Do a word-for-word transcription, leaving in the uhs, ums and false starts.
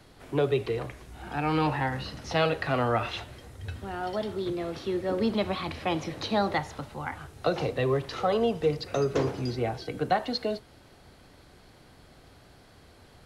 No big deal. I don't know, Harris. It sounded kind of rough. Well, what do we know, Hugo? We've never had friends who've killed us before. Okay, they were a tiny bit over-enthusiastic, but that just goes...